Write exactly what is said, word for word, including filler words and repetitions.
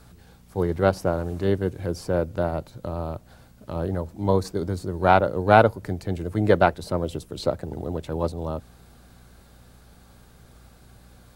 fully address that. I mean, David has said that, uh, uh, you know, most, there's a, radi a radical contingent. If we can get back to Summers just for a second, in which I wasn't allowed.